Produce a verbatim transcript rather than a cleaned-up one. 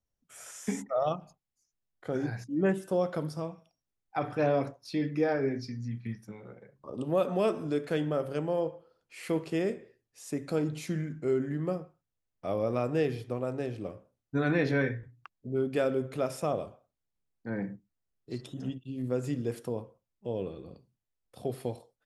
Ça, quand il Ah, lève-toi comme ça. après avoir tué le gars, là, tu te dis putain. Ouais. Moi, moi le, quand il m'a vraiment choqué, c'est quand il tue euh, l'humain. Ah, la neige, dans la neige, là. Dans la neige, ouais. Le gars, le classa, là. Ouais. Et qui lui dit, vas-y, lève-toi. Oh là là, trop fort.